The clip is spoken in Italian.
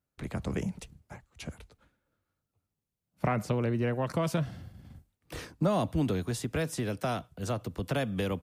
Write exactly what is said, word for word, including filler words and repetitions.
applicato venti. Ecco, certo. Franzo, volevi dire qualcosa? No, appunto che questi prezzi in realtà, esatto, potrebbero